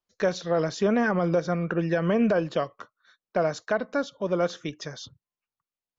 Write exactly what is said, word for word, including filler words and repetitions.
Que es relacione amb el desenrotllament del joc, de les cartes o de les fitxes.